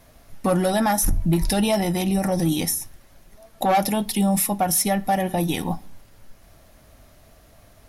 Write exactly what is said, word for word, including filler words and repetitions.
Por lo demás, victoria de Delio Rodríguez. cuatro Triunfo parcial para el gallego.